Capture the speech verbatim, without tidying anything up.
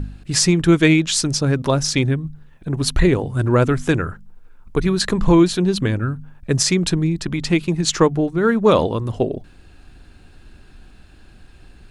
He seemed to have aged since I had last seen him, and was pale and rather thinner, but he was composed in his manner, and seemed to me to be taking his trouble very well on the whole.